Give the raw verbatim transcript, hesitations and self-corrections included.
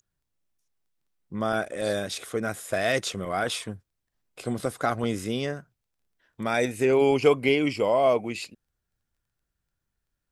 Mas, é, acho que foi na sétima, eu acho, que começou a ficar ruinzinha. Mas eu joguei os jogos,